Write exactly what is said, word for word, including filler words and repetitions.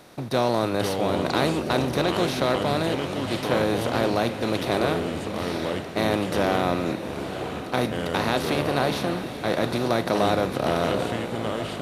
dull on this one. I'm I'm gonna go sharp on it because I like the McKenna, and um, I I have faith in Isham. I, I do like a lot of. Uh,